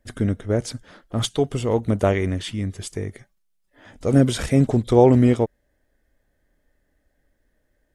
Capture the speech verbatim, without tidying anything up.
niet kunnen kwetsen, dan stoppen ze ook met daar energie in te steken. Dan hebben ze geen controle meer op